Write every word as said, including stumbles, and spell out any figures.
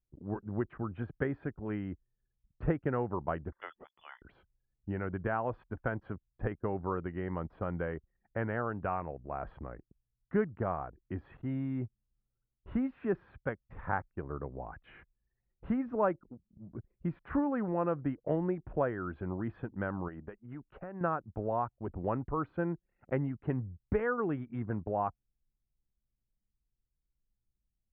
were, which were just basically taken over by defensive players. You know, the Dallas defensive takeover of the game on Sunday, and Aaron Donald last night. Good God, is he... He's just spectacular to watch. He's like, he's truly one of the only players in recent memory that you cannot block with one person, and you can barely even block